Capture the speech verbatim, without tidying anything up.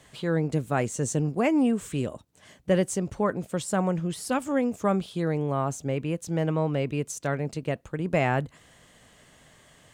hearing devices. And when you feel that it's important for someone who's suffering from hearing loss, maybe it's minimal, maybe it's starting to get pretty bad,